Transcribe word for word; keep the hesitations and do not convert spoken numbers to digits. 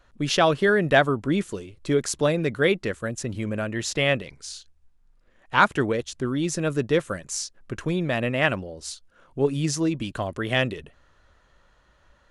We shall here endeavor briefly to explain the great difference in human understandings, after which the reason of the difference between men and animals will easily be comprehended.